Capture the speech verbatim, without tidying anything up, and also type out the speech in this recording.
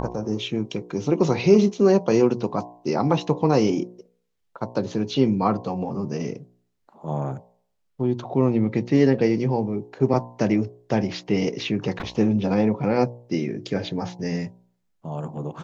方で集客、それこそ平日のやっぱ夜とかってあんま人来ないかったりするチームもあると思うので、はそういうところに向けてなんかユニフォーム配ったり売ったりして集客してるんじゃないのかなっていう気はしますね。い。なるほど。